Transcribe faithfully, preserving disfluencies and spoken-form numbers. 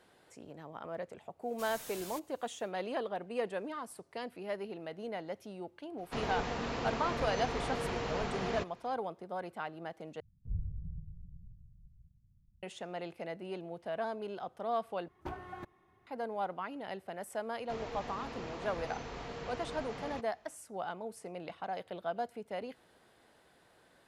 وأمرت الحكومة في المنطقة الشمالية الغربية جميع السكان في هذه المدينة التي يقيم فيها أربعة آلاف شخص بالتوجه إلى المطار وانتظار تعليمات جديدة. الشمال الكندي المترامي الأطراف وال واحد وأربعين ألف نسمة إلى المقاطعات المجاورة. وتشهد كندا أسوأ موسم لحرائق الغابات في تاريخ